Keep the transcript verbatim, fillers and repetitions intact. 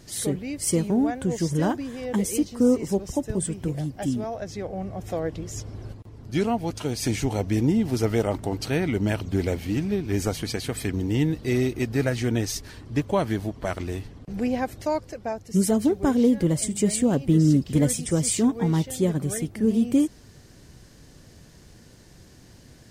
Ceux seront toujours là, ainsi que vos propres autorités. Durant votre séjour à Beni, vous avez rencontré le maire de la ville, les associations féminines et, et de la jeunesse. De quoi avez-vous parlé? Nous avons parlé de la situation à Beni, de la situation en matière de sécurité,